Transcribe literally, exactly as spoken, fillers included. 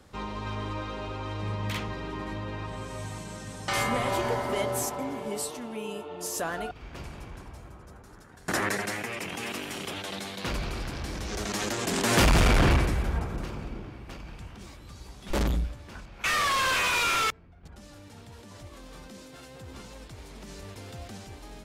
Tragic events in history. Sonic.